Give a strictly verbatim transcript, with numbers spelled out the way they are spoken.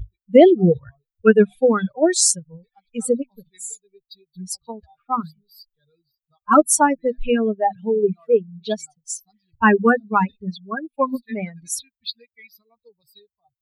Then war, whether foreign or civil, is iniquitous. It is called crime. Outside the pale of that holy thing, justice, by what right does one form of man dispute?